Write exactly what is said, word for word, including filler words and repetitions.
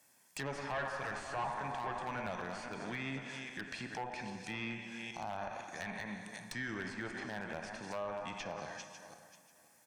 Give us hearts that are softened towards one another so that we, your people, can be uh, and, and do as you have commanded us to love each other.